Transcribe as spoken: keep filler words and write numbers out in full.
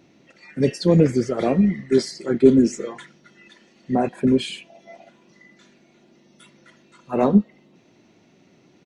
Next one is this Aram. This again is a matte finish Aram.